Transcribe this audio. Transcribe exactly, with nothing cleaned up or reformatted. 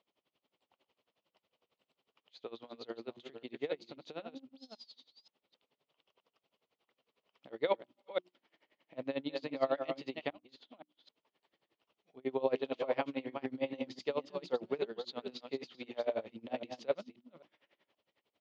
Those ones are a little tricky to get sometimes. There we go. And then using our entity count, we will identify how many remaining skeletons are withers. So in this case, we have ninety-seven.